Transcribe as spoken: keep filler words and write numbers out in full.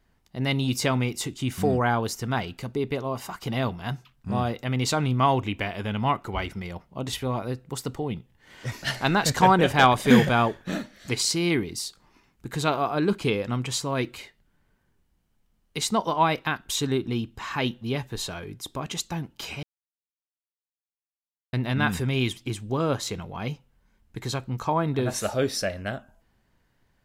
and then you tell me it took you four mm. hours to make, I'd be a bit like, fucking hell, man. Mm. Like, I mean, it's only mildly better than a microwave meal. I'd just feel like, what's the point? And that's kind of how I feel about this series, because I, I look at it and I'm just like, it's not that I absolutely hate the episodes, but I just don't care. And and that mm. for me is, is worse in a way, because I can kind of... That's the host saying that.